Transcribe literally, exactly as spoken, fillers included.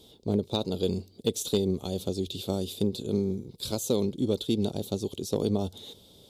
meine Partnerin extrem eifersüchtig war. Ich finde, ähm, krasse und übertriebene Eifersucht ist auch immer